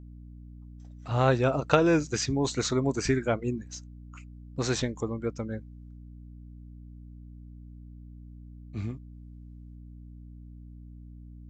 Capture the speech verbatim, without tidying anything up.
Ah, ya, acá les decimos, les solemos decir gamines. No sé si en Colombia también. Ujú.